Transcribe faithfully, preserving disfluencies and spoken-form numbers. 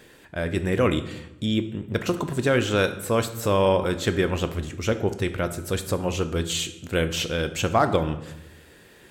w jednej roli. I na początku powiedziałeś, że coś, co Ciebie, można powiedzieć, urzekło w tej pracy, coś, co może być wręcz przewagą